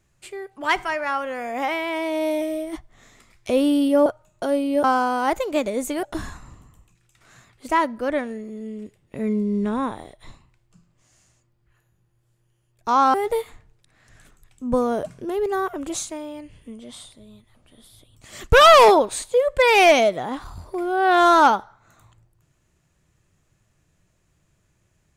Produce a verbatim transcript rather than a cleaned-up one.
Wi-Fi router. Hey. Ayo. Ayo. Uh, I think it is. Is that good or, or not? Odd. But maybe not. I'm just saying. I'm just saying. I'm just saying. Bro, stupid.